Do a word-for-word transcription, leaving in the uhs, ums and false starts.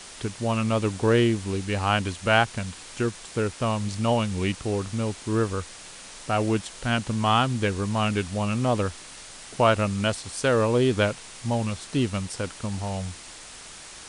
at one another gravely behind his back and jerked their thumbs knowingly toward Milk River, by which pantomime they reminded one another, quite unnecessarily, that Mona Stevens had come home.